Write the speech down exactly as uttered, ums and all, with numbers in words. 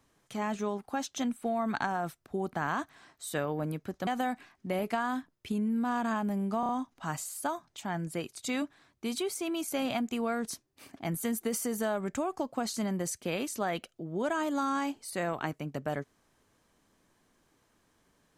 casual question form of 보다. So when you put them together, 내가 빈말하는 거 봤어? Translates to, did you see me say empty words? And since this is a rhetorical question in this case, like, would I lie? So I think the better